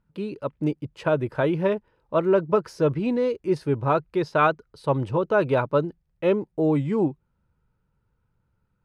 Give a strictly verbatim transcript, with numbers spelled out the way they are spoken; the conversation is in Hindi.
की अपनी इच्छा दिखाई है और लगभग सभी ने इस विभाग के साथ समझौता ज्ञापन एमओयू